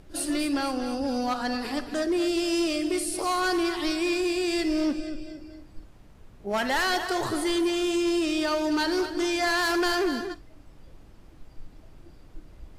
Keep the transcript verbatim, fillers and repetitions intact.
مسلما وألحقني بالصالحين ولا تخزني يوم القيامة